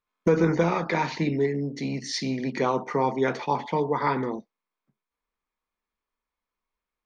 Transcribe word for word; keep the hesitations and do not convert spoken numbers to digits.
Byddai'n dda gallu mynd dydd Sul i gael profiad hollol wahanol.